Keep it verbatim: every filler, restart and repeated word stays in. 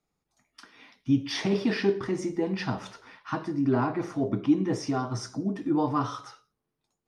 Die tschechische Präsidentschaft hatte die Lage vor Beginn des Jahres gut überwacht.